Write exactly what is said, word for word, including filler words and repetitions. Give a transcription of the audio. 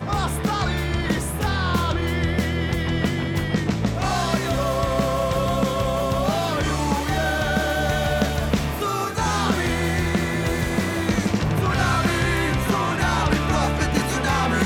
Остались сами. Ой-ой-ой-ой, цунами, цунами, цунами, проклятый цунами.